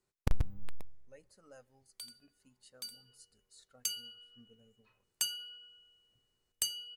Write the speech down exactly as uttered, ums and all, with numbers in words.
Later levels even feature monsters striking out from below the water.